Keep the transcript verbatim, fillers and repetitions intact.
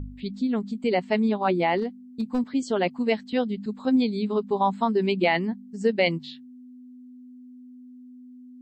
puis qu'ils ont quitté la famille royale, y compris sur la couverture du tout premier livre pour enfants de Meghan, The Bench.